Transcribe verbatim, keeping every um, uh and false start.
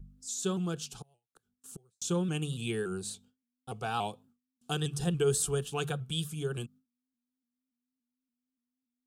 so much talk for so many years about a Nintendo Switch, like a beefier Nintendo